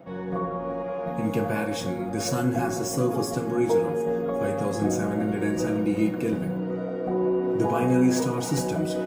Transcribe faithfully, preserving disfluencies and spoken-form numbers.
In comparison, the Sun has a surface temperature of five thousand seven hundred seventy-eight Kelvin. The binary star systems